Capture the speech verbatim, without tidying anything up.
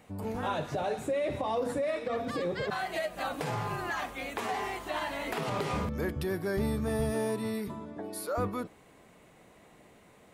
हाँ, चाल से, फाव से, गम से। मिट गई मेरी सब